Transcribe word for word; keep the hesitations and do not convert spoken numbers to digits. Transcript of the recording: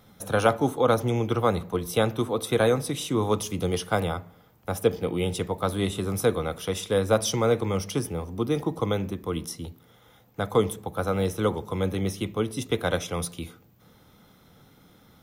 strażaków oraz niemundurowanych policjantów otwierających siłowo drzwi do mieszkania. Następne ujęcie pokazuje siedzącego na krześle zatrzymanego mężczyznę w budynku komendy policji. Na końcu pokazane jest logo Komendy Miejskiej Policji w Piekarach Śląskich.